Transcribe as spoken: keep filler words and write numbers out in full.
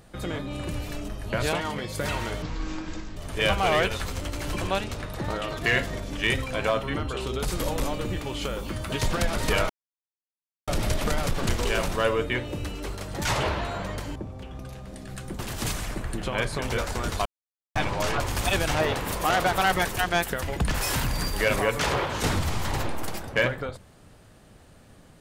To me. Yeah, yeah. Stay on me, stay on me. Yeah, my right. Somebody? Here, G, I dropped you. Remember, so this is all other people's shit. Just spray out. Yeah. Spray out for me, both. Yeah, right with you. You saw nice, something that's nice. Not even height. On our back, on our back, on our back. Careful. You got him good. Okay.